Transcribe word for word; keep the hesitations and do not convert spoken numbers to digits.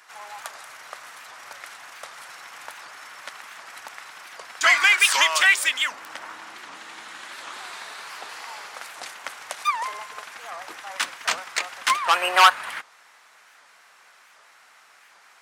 Don't make me keep chasing you! twenty north.